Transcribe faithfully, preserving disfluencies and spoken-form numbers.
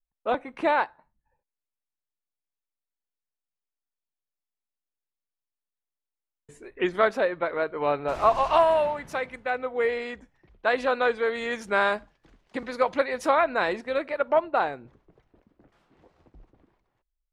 Like a cat. He's rotating back around the one. Oh, oh, oh, he's taking down the weed. Deja knows where he is now. Kimper's got plenty of time now. He's going to get the bomb down.